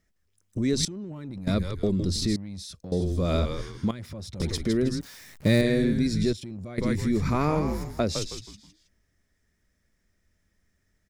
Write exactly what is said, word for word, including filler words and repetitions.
We are soon winding up on the series of uh, My First Time Experience, and this is just to invite you, if you have a